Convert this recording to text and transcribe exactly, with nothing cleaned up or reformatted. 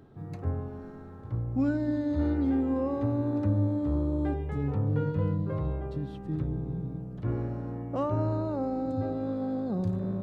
When you open it to speak, oh.